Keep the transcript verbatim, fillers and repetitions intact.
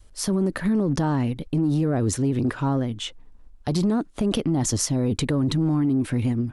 So when the colonel died in the year I was leaving college, I did not think it necessary to go into mourning for him.